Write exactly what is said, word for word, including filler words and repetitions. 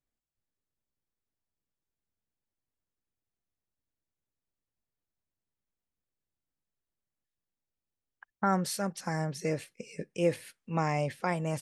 Um, sometimes if if, if my finances